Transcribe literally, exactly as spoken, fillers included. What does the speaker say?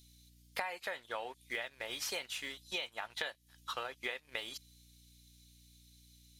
该镇由原梅县区燕阳镇和原梅